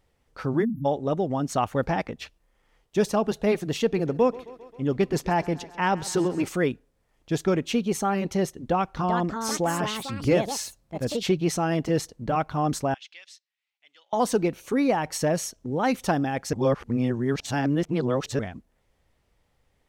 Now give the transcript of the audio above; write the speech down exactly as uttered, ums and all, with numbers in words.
Career Vault Level one software package. Just help us pay for the shipping of the book, and you'll get this package absolutely free. Just go to cheekyscientist.com slash gifts. That's cheekyscientist.com slash gifts. And you'll also get free access, lifetime access, program.